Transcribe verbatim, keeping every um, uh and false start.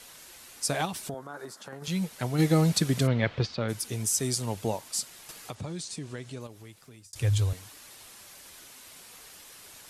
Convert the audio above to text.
So our format is changing, and we're going to be doing episodes in seasonal blocks, opposed to regular weekly scheduling.